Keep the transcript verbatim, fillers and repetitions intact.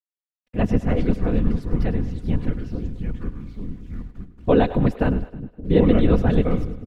Gracias a ellos podemos escuchar el siguiente episodio. Hola, ¿cómo están? Bienvenidos a Letis.